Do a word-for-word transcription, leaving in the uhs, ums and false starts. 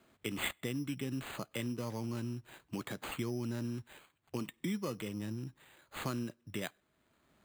in ständigen Veränderungen, Mutationen und Übergängen von der